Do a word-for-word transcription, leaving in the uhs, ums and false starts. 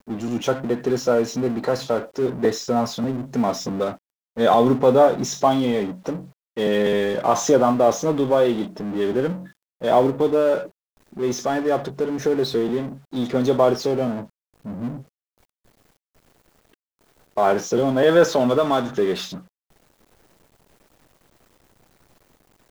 ucuz uçak biletleri sayesinde birkaç farklı destinasyona gittim aslında. E, Avrupa'da İspanya'ya gittim. E, Asya'dan da aslında Dubai'ye gittim diyebilirim. E, Avrupa'da ve İspanya'da yaptıklarımı şöyle söyleyeyim. İlk önce Barcelona. Hı hı. Barcelona'ya ve sonra da Madrid'e geçtim.